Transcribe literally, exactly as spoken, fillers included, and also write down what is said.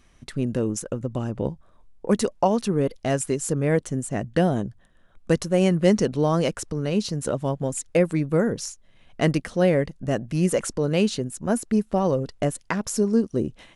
between those of the Bible, or to alter it as the Samaritans had done, but they invented long explanations of almost every verse and declared that these explanations must be followed as absolutely